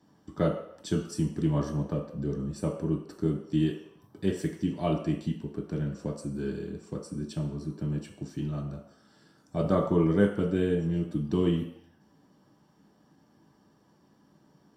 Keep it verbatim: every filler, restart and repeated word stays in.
jucat cel puțin prima jumătate de oră. Mi s-a părut că e efectiv altă echipă pe teren față de, față de ce am văzut în meciul cu Finlanda. A dat gol repede, minutul doi.